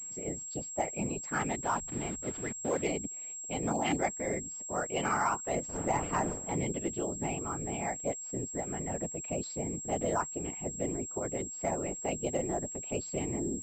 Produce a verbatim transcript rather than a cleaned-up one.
is just that anytime a document is recorded in the land records or in our office that has an individual's name on there, it sends them a notification that a document has been recorded. So if they get a notification and